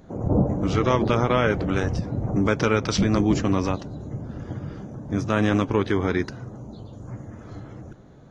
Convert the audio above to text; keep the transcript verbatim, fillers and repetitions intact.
Жираф догорает, блядь. Беттеры отошли на бучу назад. И здание напротив горит.